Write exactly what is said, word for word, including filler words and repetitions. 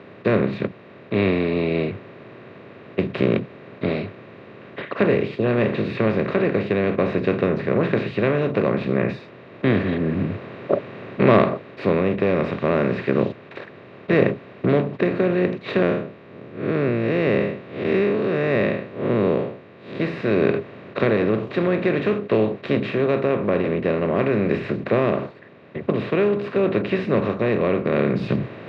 なんですよ。えー、一気に。えー、彼、ヒラメ、ちょっとすいません。彼かヒラメか忘れちゃったんですけど、もしかしたらヒラメだったかもしれないです。うんうんうん、まあ、その似たような魚なんですけど。で、持ってかれちゃうんで、えー、うん、キス、彼、どっちもいける、ちょっと大きい中型針みたいなのもあるんですが、今度それを使うとキスの抱えが悪くなるんですよ。